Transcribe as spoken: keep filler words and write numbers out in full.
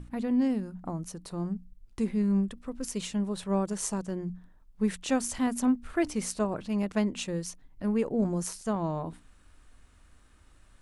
"I don't know," answered Tom, to whom the proposition was rather sudden. "We've just had some pretty startling adventures, and we're almost starved."